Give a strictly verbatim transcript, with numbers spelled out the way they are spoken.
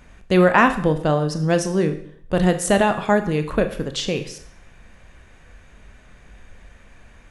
They were affable fellows and resolute, but had set out hardly equipped for the chase.